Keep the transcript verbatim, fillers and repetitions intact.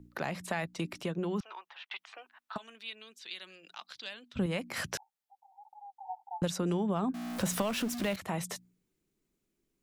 gleichzeitig Diagnosen unterstützen, kommen wir nun zu Ihrem aktuellen Projekt, der Sonova. Das Forschungsprojekt heißt